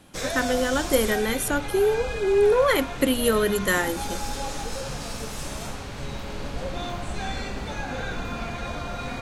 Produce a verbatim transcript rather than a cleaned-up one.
Cabe a geladeira, né? Só que não é prioridade.